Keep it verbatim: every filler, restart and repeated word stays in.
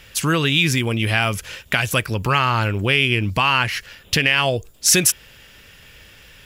It's really easy when you have guys like LeBron and Wade and Bosh to now, since